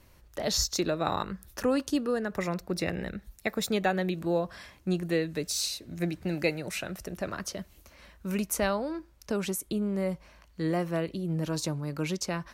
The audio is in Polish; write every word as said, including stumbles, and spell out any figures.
Też chillowałam. Trójki były na porządku dziennym. Jakoś nie dane mi było nigdy być wybitnym geniuszem w tym temacie. W liceum to już jest inny level i inny rozdział mojego życia.